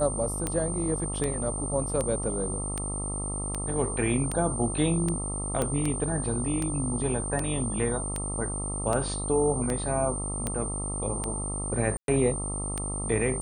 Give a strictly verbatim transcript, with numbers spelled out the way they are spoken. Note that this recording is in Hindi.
बस से जाएंगे या फिर ट्रेन, आपको कौन सा बेहतर रहेगा? देखो ट्रेन का बुकिंग अभी इतना जल्दी मुझे लगता नहीं है मिलेगा, बट बस तो हमेशा मतलब अ, रहता ही है डायरेक्ट